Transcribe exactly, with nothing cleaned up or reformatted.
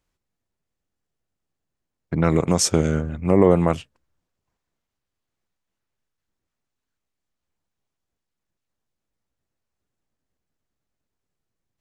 Y no lo, no se, no lo ven mal.